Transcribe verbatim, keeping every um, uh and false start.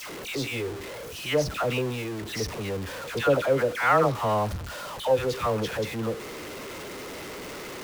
It's you. Yes, I mean you listening. We've done over an hour and a half of your time, which I do not